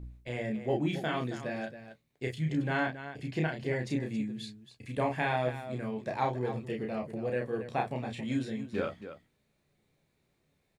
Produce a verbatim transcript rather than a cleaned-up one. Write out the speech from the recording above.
And what we found is that if you do not, if you cannot guarantee the views, if you don't have, you know, the algorithm figured out for whatever platform that you're using, yeah, yeah.